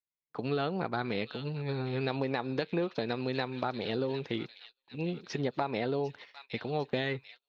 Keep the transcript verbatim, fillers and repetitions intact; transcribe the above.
cũng lớn mà, ba mẹ cũng ờ, năm mươi năm đất nước rồi, năm mươi năm ba mẹ luôn thì cũng sinh nhật ba mẹ luôn thì cũng ok.